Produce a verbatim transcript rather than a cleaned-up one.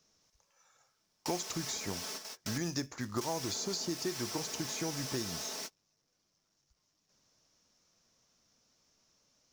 Construction, l'une des plus grandes sociétés de construction du pays.